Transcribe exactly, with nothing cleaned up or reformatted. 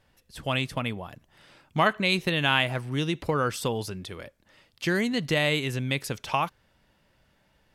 twenty twenty-one. Mark, Nathan, and I have really poured our souls into it. During the day is a mix of talk